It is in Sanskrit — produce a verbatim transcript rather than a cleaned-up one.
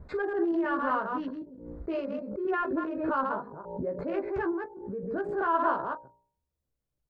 श्वसनीयाः हि ते विद्याभिलेखाः यथेष्टं विध्वस्ताः